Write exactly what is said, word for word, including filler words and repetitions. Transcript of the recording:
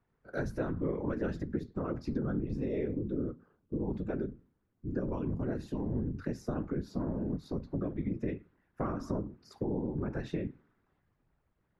Heu, c'était un peu, on va dire, j'étais plus dans l'optique de m'amuser ou de ou en tout cas de d'avoir une relation très simple sans sans trop d'ambiguïté, enfin sans trop m'attacher.